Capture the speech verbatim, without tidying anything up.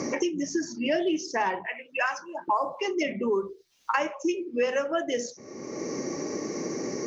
I think this is really sad. And if you ask me how can they do it, I think wherever this